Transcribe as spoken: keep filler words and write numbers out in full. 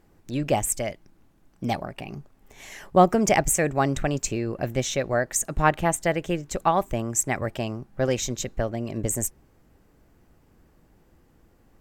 You guessed it, networking. Welcome to episode one twenty-two of This Shit Works, a podcast dedicated to all things networking, relationship building, and business.